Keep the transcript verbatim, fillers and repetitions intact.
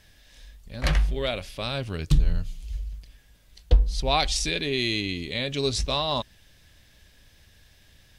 And four out of five right there. Swatch City, Angelus Thong.